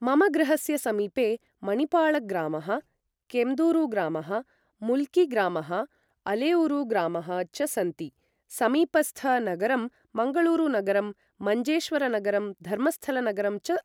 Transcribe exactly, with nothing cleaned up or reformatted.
मम गृहस्य समीपे मणिपालग्रामः, केम्दूरुग्रामः, मुल्किग्रामः, अलेऊरुग्रामः च सन्ति। समीपस्थनगरं मङ्गलूरुनगरं, मञ्जेश्वरनगरं, धर्मस्थलनगरं च।